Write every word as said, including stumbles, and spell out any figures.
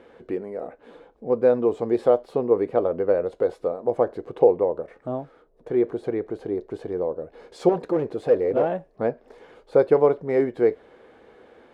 utbildningar. Och den då som vi satt, som då vi kallade världens bästa, var faktiskt på tolv dagar. Ja. tre plus tre plus tre plus tre dagar. Sånt går inte att sälja idag. Nej. Nej. Så att jag har varit med och utvecklat